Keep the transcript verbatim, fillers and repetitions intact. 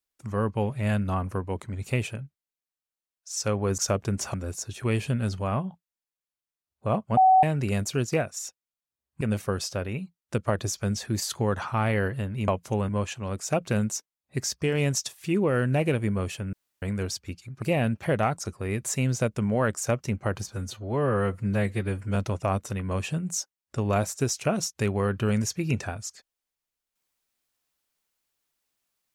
verbal and nonverbal communication. So was acceptance in that situation as well? Well, once again, the answer is yes. In the first study, the participants who scored higher in helpful emotional acceptance experienced fewer negative emotions during their speaking. Again, paradoxically, it seems that the more accepting participants were of negative mental thoughts and emotions, the less distressed they were during the speaking task.